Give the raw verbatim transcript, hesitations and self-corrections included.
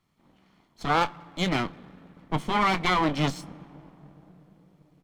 So, I, you know, before I go and just